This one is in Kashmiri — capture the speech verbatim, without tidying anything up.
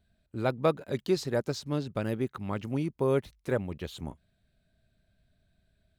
لَگ بَگ أکِس رٮ۪تَس منٛز بنٲوِکھ مجموعی پٲٹھۍ ترٛےٚ مجسمہٕ۔